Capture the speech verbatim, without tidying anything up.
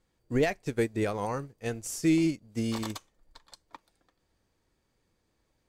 reactivate the alarm and see the